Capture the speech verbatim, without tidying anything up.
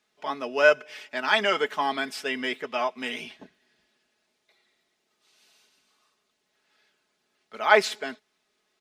on the web, and I know the comments they make about me. But I spent